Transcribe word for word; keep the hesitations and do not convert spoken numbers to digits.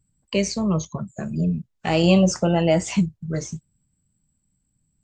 que eso nos contamina. Ahí en la escuela le hacen reci-